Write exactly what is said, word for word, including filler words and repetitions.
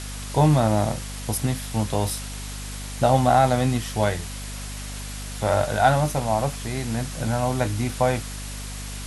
هم أنا تصنيف متوسط. لا هم اعلى مني بشويه. فانا مثلا ما اعرفش ايه ان انت ان انا اقول لك دي خمسة